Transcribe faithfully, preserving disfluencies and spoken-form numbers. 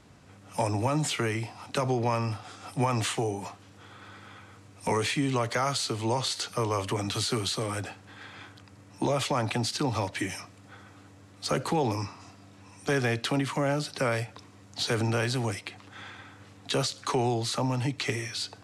on one three one one one four. Or if you, like us, have lost a loved one to suicide, Lifeline can still help you. So call them. They're there twenty-four hours a day, seven days a week. Just call someone who cares.